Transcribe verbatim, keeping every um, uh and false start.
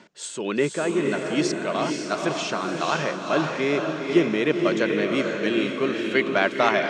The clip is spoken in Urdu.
سونے کا یہ نفیس کڑا نہ صرف شاندار ہے بلکہ یہ میرے بجٹ میں بھی بالکل فٹ بیٹھتا ہے۔